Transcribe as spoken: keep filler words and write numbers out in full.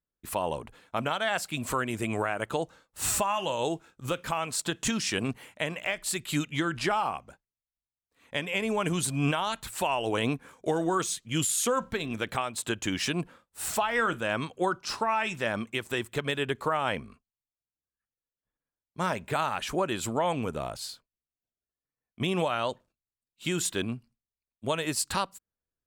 followed. I'm not asking for anything radical. Follow the Constitution and execute your job. And anyone who's not following, or worse, usurping the Constitution, fire them or try them if they've committed a crime. My gosh, what is wrong with us? Meanwhile, Houston, one of its top